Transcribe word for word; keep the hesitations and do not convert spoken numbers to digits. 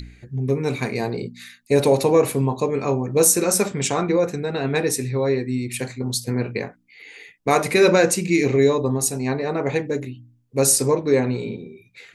من ضمن الح... يعني هي تعتبر في المقام الأول، بس للأسف مش عندي وقت إن أنا أمارس الهواية دي بشكل مستمر يعني. بعد كده بقى تيجي الرياضة مثلا، يعني أنا بحب أجري، بس برضو يعني